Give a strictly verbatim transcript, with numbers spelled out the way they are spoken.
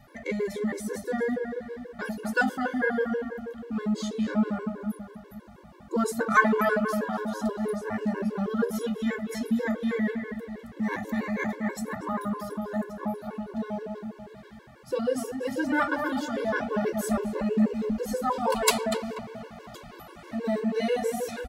is my sister. I some stuff for her when she um goes to Iowa and stuff. So there's like a little T V, T V out here that I got my stepmom. So that's all coming up. So this this is not official yet, but it's something. This is a haul. And then this.